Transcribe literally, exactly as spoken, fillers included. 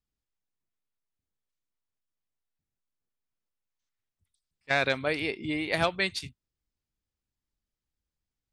Caramba, e, e é realmente